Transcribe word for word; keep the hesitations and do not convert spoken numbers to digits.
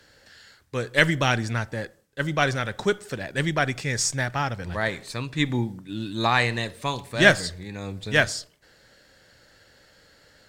But everybody's not that. Everybody's not equipped for that. Everybody can't snap out of it. Like right. That. Some people lie in that funk forever. Yes. You know what I'm saying? Yes.